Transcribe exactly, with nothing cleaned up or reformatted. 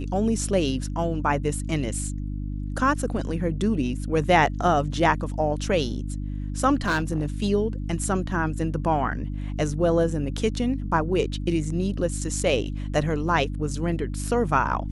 the only slaves owned by this Ennis. Consequently, her duties were that of jack of all trades, sometimes in the field and sometimes in the barn, as well as in the kitchen, by which it is needless to say that her life was rendered servile